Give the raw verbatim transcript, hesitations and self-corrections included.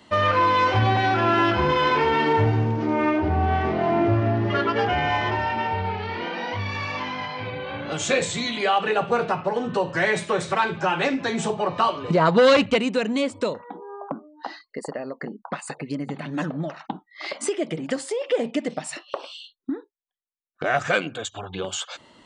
Cecilia, abre la puerta pronto, que esto es francamente insoportable. Ya voy, querido Ernesto. ¿Qué será lo que le pasa que vienes de tan mal humor? Sigue, querido, sigue. ¿Qué te pasa? ¿Mm? ¡Qué gentes, por Dios!